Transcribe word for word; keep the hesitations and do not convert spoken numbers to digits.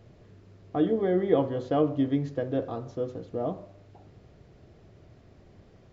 are you wary of yourself giving standard answers as well